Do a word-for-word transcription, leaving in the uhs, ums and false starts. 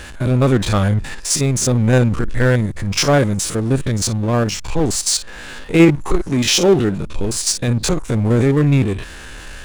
At another time, seeing some men preparing a contrivance for lifting some large posts, Abe quickly shouldered the posts and took them where they were needed.